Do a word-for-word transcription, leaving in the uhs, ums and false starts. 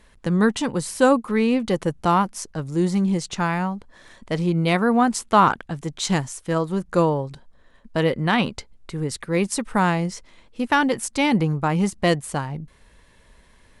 The merchant was so grieved at the thoughts of losing his child that he never once thought of the chest filled with gold. But at night, to his great surprise, he found it standing by his bedside.